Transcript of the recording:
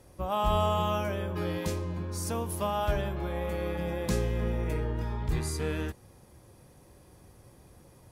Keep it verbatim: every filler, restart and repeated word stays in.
Far away, so far away, this is